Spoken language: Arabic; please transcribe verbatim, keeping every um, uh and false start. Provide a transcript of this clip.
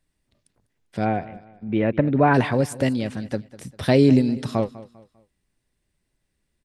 فبيعتمدوا بقى على حواس تانية، فانت بتتخيل ان انت خلاص